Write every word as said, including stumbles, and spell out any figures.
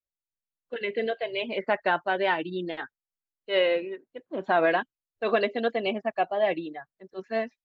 Con este no tenés esa capa de harina, que, que pesa, ¿verdad? Pero con este no tenés esa capa de harina. Entonces,